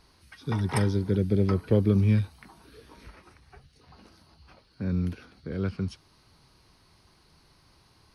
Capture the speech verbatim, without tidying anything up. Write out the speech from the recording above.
So the guys have got a bit of a problem here, and the elephants